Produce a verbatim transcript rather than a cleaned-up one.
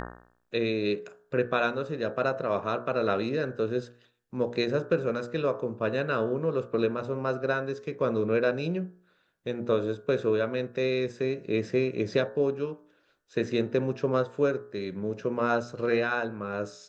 eh, preparándose ya para trabajar, para la vida. Entonces, como que esas personas que lo acompañan a uno, los problemas son más grandes que cuando uno era niño. Entonces, pues obviamente ese, ese, ese apoyo se siente mucho más fuerte, mucho más real, más